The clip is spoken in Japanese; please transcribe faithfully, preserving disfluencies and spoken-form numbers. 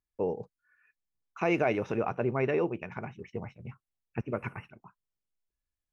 そう、海外ではそれは当たり前だよみたいな話をしてましたね。立花隆さんは。